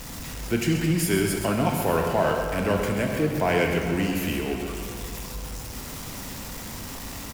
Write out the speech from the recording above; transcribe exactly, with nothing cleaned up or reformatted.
The two pieces are not far apart and are connected by a debris field.